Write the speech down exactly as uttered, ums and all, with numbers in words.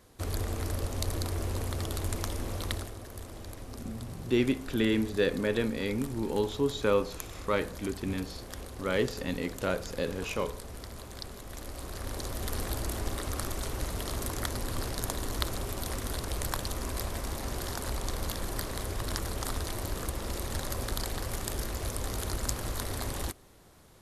David claims that Madam Eng, who also sells fried glutinous rice and egg tarts at her shop.